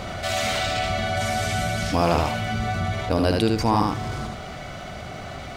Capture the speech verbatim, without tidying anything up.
Voilà. Et on a deux points